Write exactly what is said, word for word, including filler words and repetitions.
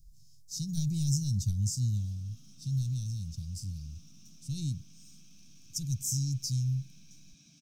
新台币还是很强势哦，新台币还是很强势哦，所以这个资金